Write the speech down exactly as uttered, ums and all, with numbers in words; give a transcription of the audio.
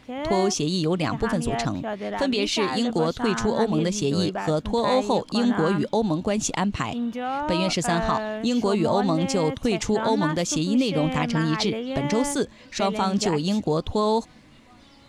脱欧协议由两部分组成，分别是英国退出欧盟的协议和脱欧后英国与欧盟关系安排。本月十三号，英国与欧盟就退出欧盟的协议内容达成一致。本周四，双方就英国脱欧